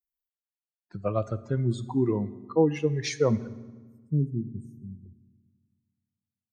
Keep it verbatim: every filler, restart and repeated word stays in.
Dwa lata temu z górą, koło Zielonych Świątek.